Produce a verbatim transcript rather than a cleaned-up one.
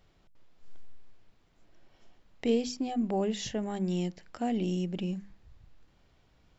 песня больше монет колибри